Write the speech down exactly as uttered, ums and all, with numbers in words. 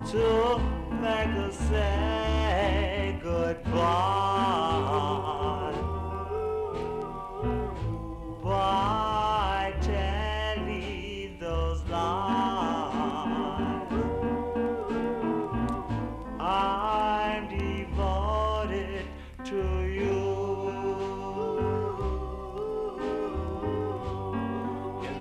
to make us say goodbye by telling those lies. I'm devoted to you.